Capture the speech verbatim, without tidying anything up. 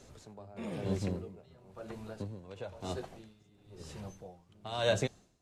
persembahan mm-hmm. sebelum yang paling last mm-hmm. konsert di Singapura. Ah ya, Sing-